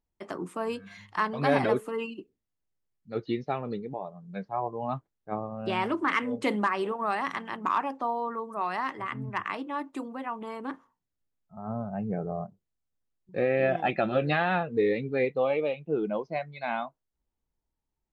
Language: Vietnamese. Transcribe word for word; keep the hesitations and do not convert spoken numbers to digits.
tự phi. Anh Có có nghĩa là thể là nấu phi. nấu chín xong là mình cứ bỏ đằng sau đúng không? Cho Dạ lúc mà anh trình bày luôn rồi á, anh anh bỏ ra tô luôn rồi á là anh rải nó chung với rau nêm á. à, anh hiểu rồi. Thế anh Ừ. cảm ơn nhá, để anh về tối về anh thử nấu xem như nào.